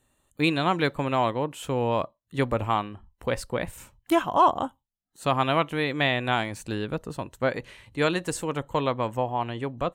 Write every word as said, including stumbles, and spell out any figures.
Och innan han blev kommunalråd så jobbade han på S K F. Jaha. Så han har varit med i näringslivet och sånt. Jag har lite svårt att kolla bara vad han har jobbat